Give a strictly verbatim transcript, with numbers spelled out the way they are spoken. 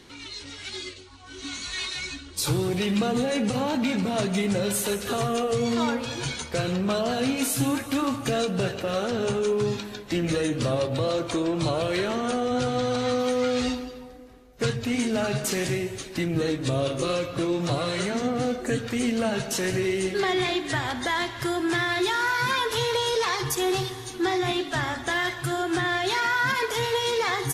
छोरी मलाई भागी भागी नसखाऊ कानमाई सुटुका बताऊ तिमीलाई बाबाको माया कति लाग्छ रे तिमीलाई बाबाको माया कति लाग्छ रे मलाई बाबाको माया धेरै लाग्छ रे मलाई बाबाको माया